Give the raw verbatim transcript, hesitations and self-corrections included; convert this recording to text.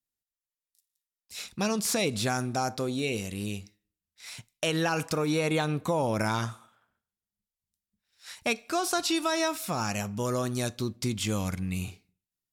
Ma non sei già andato ieri? E l'altro ieri ancora? E cosa ci vai a fare a Bologna tutti i giorni?